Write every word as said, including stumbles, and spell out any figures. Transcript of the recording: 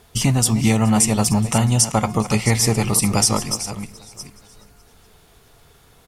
Los indígenas huyeron hacia las montañas para protegerse de los invasores.